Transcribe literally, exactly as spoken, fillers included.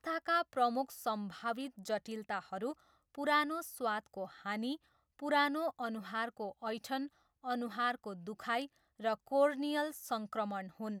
हप्ताका प्रमुख सम्भावित जटिलताहरू पुरानो स्वादको हानि, पुरानो अनुहारको ऐँठन, अनुहारको दुखाइ र कोर्नियल सङ्क्रमण हुन्।